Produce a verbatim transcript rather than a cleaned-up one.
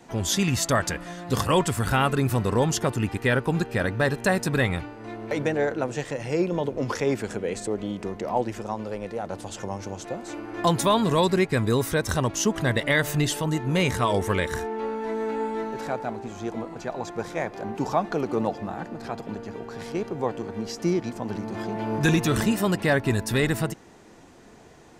Concilie starten, de grote vergadering van de Rooms-Katholieke Kerk om de kerk bij de tijd te brengen. Ik ben er, laten we zeggen, helemaal door omgeven geweest door, die, door, door al die veranderingen. Ja, dat was gewoon zoals het was. Antoine, Roderick en Wilfred gaan op zoek naar de erfenis van dit mega-overleg. Het gaat namelijk niet zozeer om wat je alles begrijpt en toegankelijker nog maakt, maar het gaat erom dat je ook gegrepen wordt door het mysterie van de liturgie. De liturgie van de kerk in het Tweede Vaticaan.